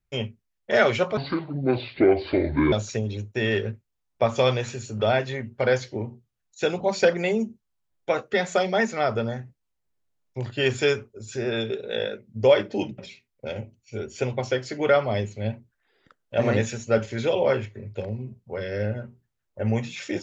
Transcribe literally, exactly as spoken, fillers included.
É, eu já passei por uma situação dessa, assim, de ter passado a necessidade, parece que você não consegue nem pa- pensar em mais nada, né? Porque você, você, é, dói tudo, né? Você você não consegue segurar mais, né? É uma É, necessidade fisiológica, então é, é muito difícil.